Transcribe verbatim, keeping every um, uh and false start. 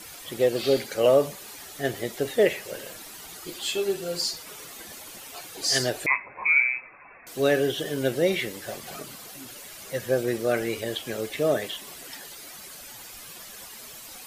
to get a good club and hit the fish with it. It surely does. And if, where does innovation come from if everybody has no choice?